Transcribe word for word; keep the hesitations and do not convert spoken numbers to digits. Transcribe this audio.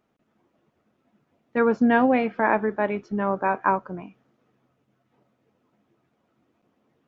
There was no way for everybody to know about alchemy.